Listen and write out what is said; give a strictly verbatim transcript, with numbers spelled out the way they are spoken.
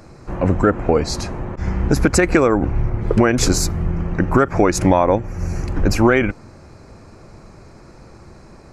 of a grip hoist. This particular winch is a grip hoist model. It's rated